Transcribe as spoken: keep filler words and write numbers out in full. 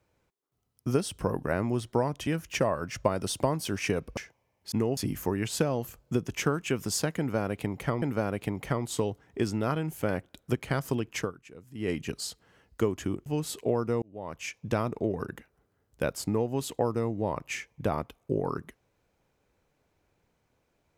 This program was brought to you of charge by the sponsorship. Know for yourself that the Church of the Second Vatican, Vatican Council is not in fact the Catholic Church of the ages. Go to novus ordo watch dot org. That's novus ordo watch dot org.